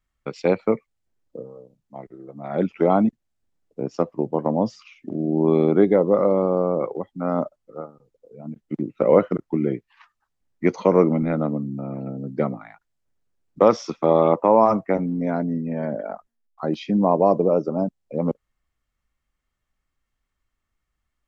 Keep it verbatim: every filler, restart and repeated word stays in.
سافر مع مع عيلته يعني. سافروا بره مصر ورجع بقى، واحنا آه، يعني في في اواخر الكليه يتخرج من هنا من آه، من الجامعه يعني. بس فطبعا كان يعني آه، عايشين مع بعض بقى زمان ايام.